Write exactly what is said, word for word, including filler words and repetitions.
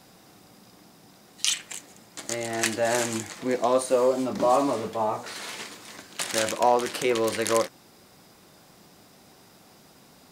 And then we also, in the bottom of the box, we have all the cables that go